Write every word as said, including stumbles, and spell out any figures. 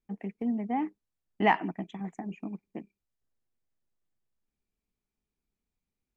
كان في الفيلم ده؟ لا ما كانش احمد السقا، مش موجود في الفيلم.